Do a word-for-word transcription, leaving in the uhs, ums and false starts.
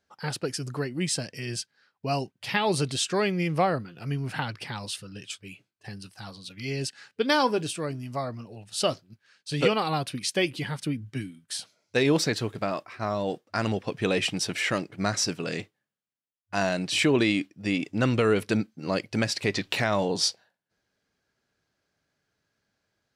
aspects of the Great Reset is, well, cows are destroying the environment. I mean, we've had cows for literally tens of thousands of years, but now they're destroying the environment all of a sudden. So but you're not allowed to eat steak, you have to eat boogs. They also talk about how animal populations have shrunk massively, and surely the number of dom like domesticated cows